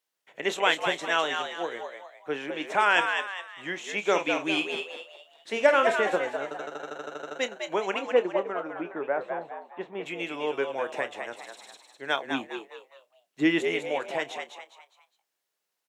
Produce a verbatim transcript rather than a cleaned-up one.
And this is why intentionality is important. Because there's going to be times you're, she's going to be weak. So you got to understand something. When, when he said the women are the weaker vessel, just means you need a little bit more attention. That's, you're not weak. You just need more attention.